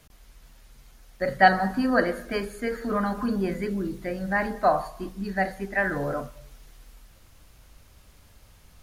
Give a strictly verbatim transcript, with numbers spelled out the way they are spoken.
Per tal motivo le stesse furono quindi eseguite in vari posti diversi tra loro.